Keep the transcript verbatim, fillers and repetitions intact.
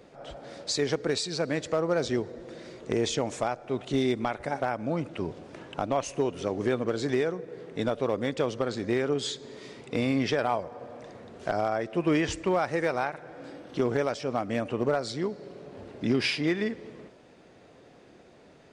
seja precisamente para o Brasil. Este é um fato que marcará muito a nós todos, ao governo brasileiro e, naturalmente, aos brasileiros em geral. Ah, e tudo isto a revelar que o relacionamento do Brasil e o Chile